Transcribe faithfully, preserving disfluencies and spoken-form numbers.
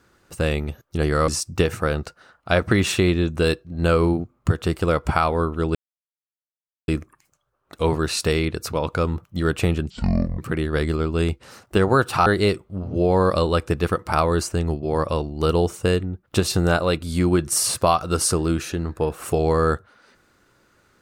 thing. You know, you're always different. I appreciated that no particular power really overstayed its welcome. You were changing pretty regularly. There were times it wore a, like the different powers thing wore a little thin, just in that like you would spot the solution before